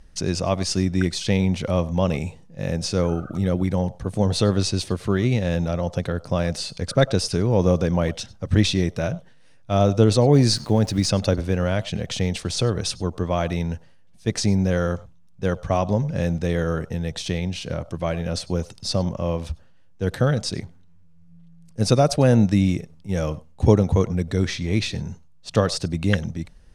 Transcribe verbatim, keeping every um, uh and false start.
is obviously the exchange of money. And so, you know, we don't perform services for free, and I don't think our clients expect us to, although they might appreciate that. Uh, there's always going to be some type of interaction, exchange for service. We're providing, fixing their their problem, and they're in exchange uh, providing us with some of their currency. And so that's when the, you know, quote unquote negotiation starts to begin.